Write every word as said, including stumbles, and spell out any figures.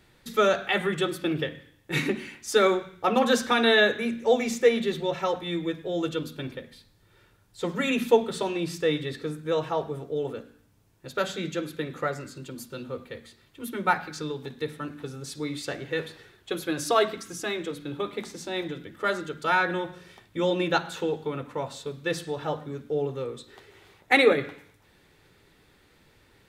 For every jump spin kick. So I'm not just kind of, all these stages will help you with all the jump spin kicks. So really focus on these stages because they'll help with all of it. Especially jump spin crescents and jump spin hook kicks. Jump spin back kicks are a little bit different because of this way you set your hips. Jump spin and side kicks the same, jump spin hook kicks the same, jump spin crescent, jump diagonal. You all need that torque going across, so this will help you with all of those. Anyway,